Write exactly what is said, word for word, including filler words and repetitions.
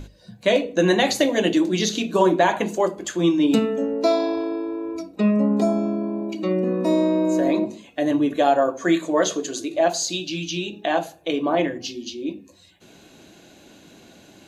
Okay, then the next thing we're going to do, we just keep going back and forth between the thing, and then we've got our pre-chorus, which was the F, C, G, G, F, A minor, G, G.